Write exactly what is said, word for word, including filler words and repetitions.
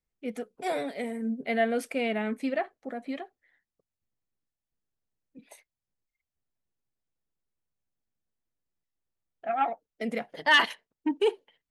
¿Y tú? Eh, ¿Eran los que eran fibra, pura fibra? Ah, mentira. Ah.